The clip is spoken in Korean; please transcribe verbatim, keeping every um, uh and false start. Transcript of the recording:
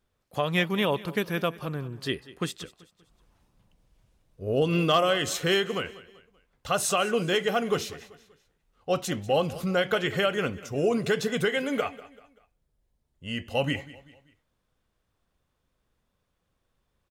광해군이 어떻게 대답하는지 보시죠. 온 나라의 세금을 다 쌀로 내게 하는 것이 어찌 먼 훗날까지 헤아리는 좋은 계책이 되겠는가? 이 법이